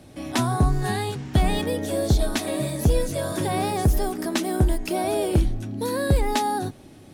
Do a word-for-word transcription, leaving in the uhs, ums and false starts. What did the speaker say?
All night, baby, use your hands, use your hands to communicate.